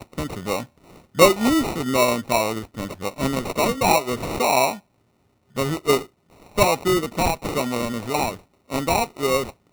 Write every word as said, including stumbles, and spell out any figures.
principle, but you should know and follow this principle, and it started out with Saul, but it started through the top of someone in his life, and afterwards,